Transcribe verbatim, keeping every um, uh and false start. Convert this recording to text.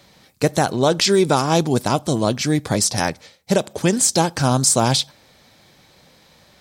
Get that luxury vibe without the luxury price tag. Hit up quince.com slash